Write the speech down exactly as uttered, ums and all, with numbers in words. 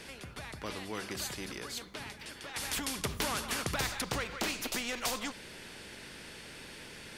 but the work is tedious. To the front, back to break beats, being all you